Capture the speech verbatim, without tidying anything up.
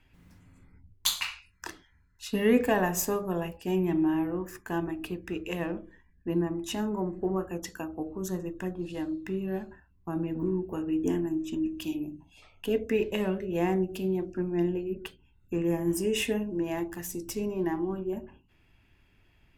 Shirika la soko la Kenya maarufu kama K P L lina mchango mkubwa katika kukuza vipaji vya mpira wa miguu kwa vijana nchini Kenya. K P L yaani Kenya Premier League ilianzishwa miaka sitini na moja